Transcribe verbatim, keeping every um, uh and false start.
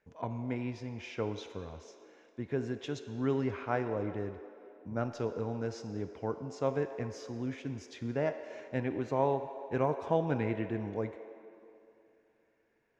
amazing shows for us, because it just really highlighted mental illness and the importance of it and solutions to that. And it was all, it all culminated in like